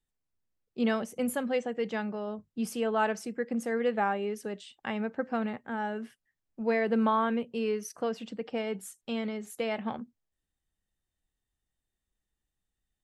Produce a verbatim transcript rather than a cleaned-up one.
you know, in some place like the jungle, you see a lot of super conservative values, which I am a proponent of, where the mom is closer to the kids and is stay at home.